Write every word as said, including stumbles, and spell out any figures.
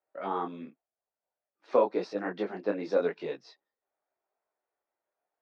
um, focused and are different than these other kids.